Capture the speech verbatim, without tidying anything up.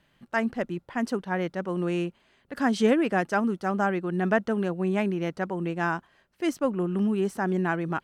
တိုင်းဖက်ပြီးဖမ်းချုပ်ထားတဲ့ဓာတ်ပုံတွေတခါရဲတွေကចောင်းသူចောင်းသားတွေကိုနံပါတ်တုံးနဲ့ဝင်ရိုက်နေတဲ့ဓာတ်ပုံတွေက Facebook လိုလူမှုရေးစာမျက်နှာတွေမှာ